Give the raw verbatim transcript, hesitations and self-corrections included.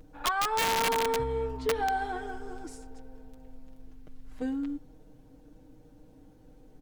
I'm just food.